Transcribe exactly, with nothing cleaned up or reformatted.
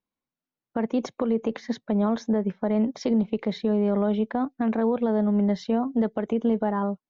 Partits polítics espanyols de diferent significació ideològica han rebut la denominació de Partit Liberal.